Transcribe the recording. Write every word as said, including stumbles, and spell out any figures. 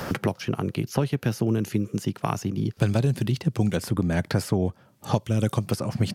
Blockchain angeht. Solche Personen finden Sie quasi nie. Wann war denn für dich der Punkt, als du gemerkt hast, so, hoppla, da kommt was auf mich